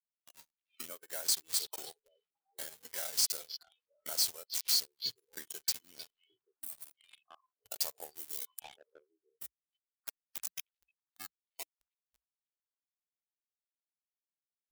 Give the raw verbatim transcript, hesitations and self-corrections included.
you know, the guys who was so cool and the guys to mess with. So it's a pretty good team. That's how we do it.